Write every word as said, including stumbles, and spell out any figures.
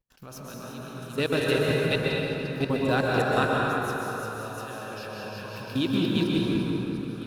Was man selber sehr definiert, wo man sagt, der Markt ist gegeben,